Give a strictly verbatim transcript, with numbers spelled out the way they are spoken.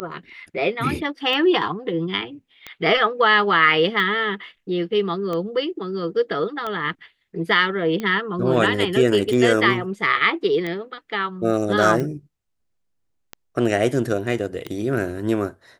mà để nói khéo khéo với ổng đừng ấy, để ổng qua hoài ha, nhiều khi mọi người không biết, mọi người cứ tưởng đâu là sao rồi hả, mọi Đúng người rồi, nói này này nói kia kia này cái tới kia tay ông xã chị nữa mất công, ờ, đúng không? Đấy, con gái thường thường hay được để ý mà, nhưng mà